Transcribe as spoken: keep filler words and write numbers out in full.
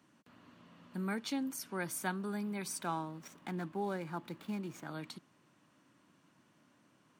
The merchants were assembling their stalls, and the boy helped a candy seller to